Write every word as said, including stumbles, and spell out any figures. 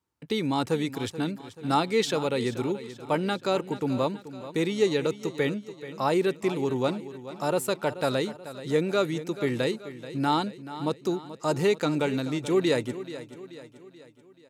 T. ಮಾಧವೀಕೃಷ್ಣನ್, Nagesh ಅವರ ಎದುರು ಪಣ್ಣಕಾರ್ ಕುಟುಂಬಂ, ಪೆರಿಯ Idathu pen, ಆಯಿರத்தில் Oruvan, ಅರಸ ಕಟ್ಟಲೈ, ಎಂಗ ವೀತು ಪಿಳ್ಳೈ, ನಾನ್ ಮತ್ತು ಅಧೇ ಕಂಗಳ್ನಲ್ಲಿ ಜೋಡಿಯಾಗಿದ್ದರು.